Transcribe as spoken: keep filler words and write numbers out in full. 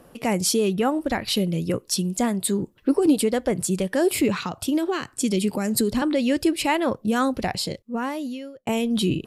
感谢 Young Production 的友情赞助。如果你觉得本集的歌曲好听的话，记得去关注他们的 YouTube channel Young Production Y U N G